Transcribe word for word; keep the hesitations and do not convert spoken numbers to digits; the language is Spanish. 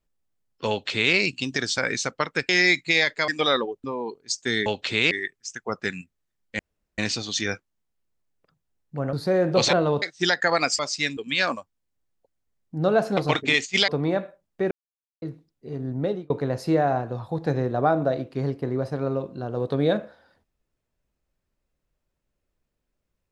Ok, qué interesante esa parte. ¿Qué, qué acaba siendo la logotipo este, ok, este cuate en, en esa sociedad? Bueno, suceden O dos sea, para la ¿sí la acaban haciendo mía o no? No le hacen los ajustes Porque sí la... de pero el, el médico que le hacía los ajustes de la banda y que es el que le iba a hacer la, lo- la lobotomía,